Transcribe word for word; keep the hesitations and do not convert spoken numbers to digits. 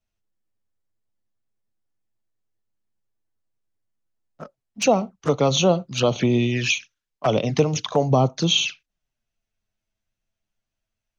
Já, por acaso já. Já fiz. Olha, em termos de combates,